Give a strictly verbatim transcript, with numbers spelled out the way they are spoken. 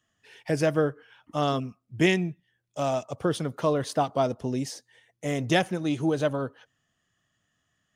has ever um, been uh, a person of color stopped by the police, and definitely who has ever